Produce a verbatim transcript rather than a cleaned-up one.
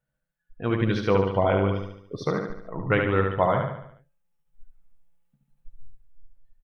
And we can just go apply with, sorry, a regular apply.